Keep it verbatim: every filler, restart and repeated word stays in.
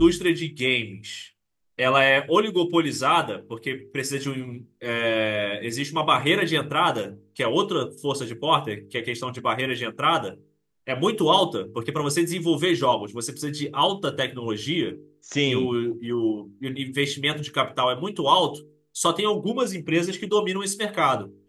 indústria de games ela é oligopolizada, porque precisa de um... É, existe uma barreira de entrada, que é outra força de Porter, que é a questão de barreira de entrada, é muito alta, porque para você desenvolver jogos, você precisa de alta tecnologia. Sim. E o, e, o, e o investimento de capital é muito alto. Só tem algumas empresas que dominam esse mercado.